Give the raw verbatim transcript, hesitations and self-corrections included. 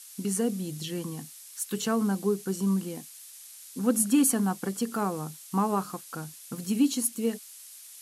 Без обид, Женя. Стучал ногой по земле. Вот здесь она протекала, Малаховка, в девичестве